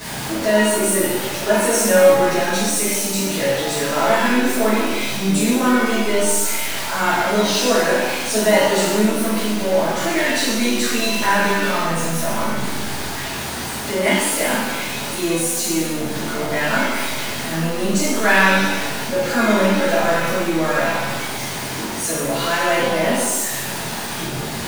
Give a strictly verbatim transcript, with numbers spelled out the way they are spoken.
Does is it lets us know we're down to sixty-two characters. You're about one hundred forty. You do want to leave this uh, a little shorter so that there's room for people on Twitter to retweet, add their comments, and so on. The next step is to go back, and we need to grab the permalink or the article U R L. So we'll highlight this,